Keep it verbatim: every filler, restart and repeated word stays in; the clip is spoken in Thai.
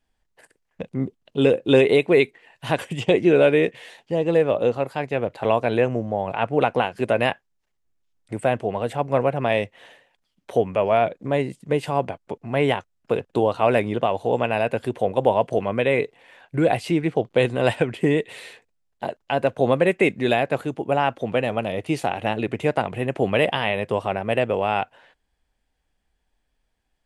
เลยเลยเอ็กไปอีกอ่ะก็เยอะอยู่ตอนนี้ใช่ก็เลยแบบเออค่อนข้างจะแบบทะเลาะกันเรื่องมุมมองอ่ะพูดหลักๆคือตอนเนี้ยคือแฟนผมมันก็ชอบงอนว่าทำไมผมแบบว่าไม่ไม่ชอบแบบไม่อยากเปิดตัวเขาอะไรอย่างนี้หรือเปล่าเขาก็มานานแล้วแต่คือผมก็บอกว่าผมมันไม่ได้ด้วยอาชีพที่ผมเป็นอะไรแบบนี้อ่ะอ่ะแต่ผมมันไม่ได้ติดอยู่แล้วแต่คือเวลาผมไปไหนมาไหนที่สาธารณะหรือไปเที่ยวต่างประเทศเนี่ยผมไม่ได้อายในตัวเขานะไม่ได้แบบว่า